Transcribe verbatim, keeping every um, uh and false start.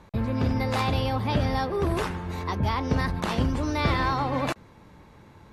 In the light of your halo, I got my angel now.